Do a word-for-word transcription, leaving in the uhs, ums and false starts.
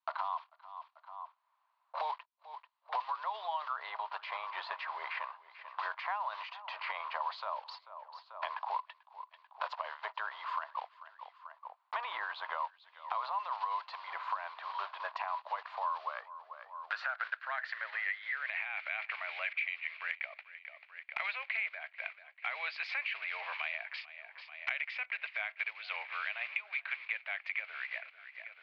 A calm, a calm, a calm. Quote, quote, when we're no longer able to change a situation, we are challenged to change ourselves. End quote. That's by Viktor E. Frankl. Many years ago, I was on the road to meet a friend who lived in a town quite far away. This happened approximately a year and a half after my life-changing breakup. I was okay back then. I was essentially over my ex. I'd accepted the fact that it was over, and I knew we couldn't get back together again.